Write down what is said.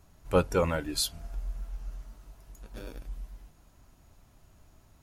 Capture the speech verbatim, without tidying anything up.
paternalisme